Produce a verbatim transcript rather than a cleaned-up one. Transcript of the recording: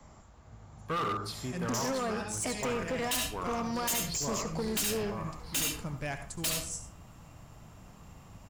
Джой, это игра про мать психику людей.